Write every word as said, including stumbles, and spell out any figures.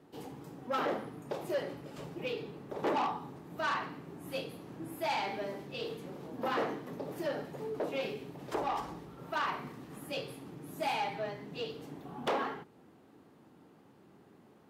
One, two, three, four, five, six, seven, eight. One, two, three, four, five, six, seven, eight. One.